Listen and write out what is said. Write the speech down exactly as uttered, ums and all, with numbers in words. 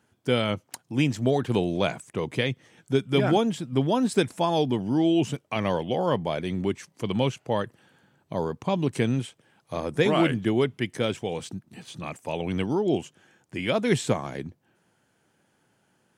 uh, leans more to the left, okay? The the yeah. ones the ones that follow the rules and are law-abiding, which for the most part are Republicans, uh, they right. wouldn't do it because, well, it's, it's not following the rules. The other side